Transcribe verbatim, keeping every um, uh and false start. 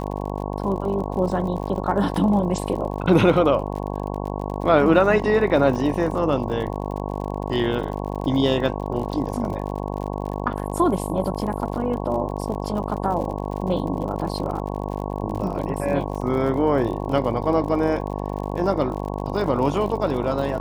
そういう講座に行ってるからだと思うんですけど。なるほど。まあ占いというよりかな、人生相談でっていう意味合いが大きいんですかね。あ、そうですね。どちらかというとそっちの方をメインに私は見てますね。すごい。なんかなかなかね、えなんか例えば路上とかで占いや